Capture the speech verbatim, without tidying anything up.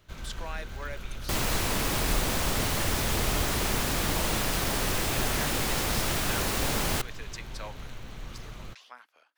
Subscribe wherever you see it. Twitter, TikTok, it's the clapper.